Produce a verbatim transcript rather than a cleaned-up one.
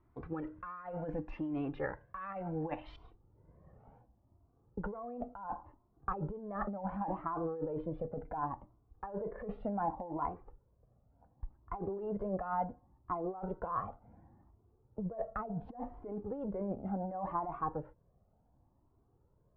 when I was a teenager. I wish. Growing up, I did not know how to have a relationship with God. I was a Christian my whole life. I believed in God. I loved God. But I just simply didn't know how to have a